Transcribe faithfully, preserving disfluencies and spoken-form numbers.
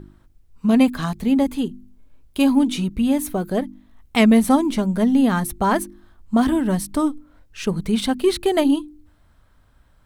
મને ખાતરી નથી કે હું જી. પી. એસ. વગર એમેઝોન જંગલની આસપાસ મારો રસ્તો શોધી શકીશ કે નહીં.